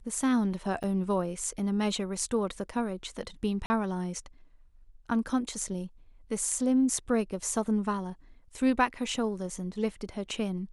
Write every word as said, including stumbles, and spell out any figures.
The sound of her own voice in a measure restored the courage that had been paralysed. Unconsciously, this slim sprig of southern valour threw back her shoulders and lifted her chin,